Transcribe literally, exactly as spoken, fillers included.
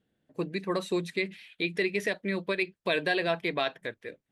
खुद भी थोड़ा सोच के एक तरीके से अपने ऊपर एक पर्दा लगा के बात करते हो।